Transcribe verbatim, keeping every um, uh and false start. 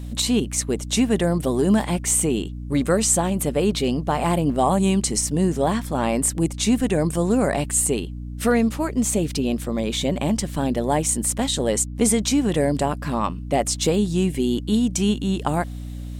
Cheeks with Juvederm Voluma X C. Reverse signs of aging by adding volume to smooth laugh lines with Juvederm Volure X C. For important safety information and to find a licensed specialist, visit Juvederm dot com. That's J U V E D E R